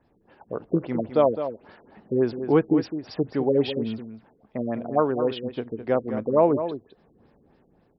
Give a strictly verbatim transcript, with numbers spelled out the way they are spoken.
or thinking myself, is with these situations and our relationship with government, they're always